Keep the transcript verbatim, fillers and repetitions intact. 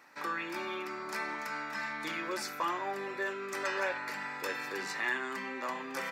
Green, he was found in the wreck with his hand on the